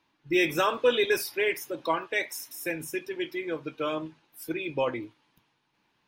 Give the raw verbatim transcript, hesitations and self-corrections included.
The example illustrates the context sensitivity of the term "free body".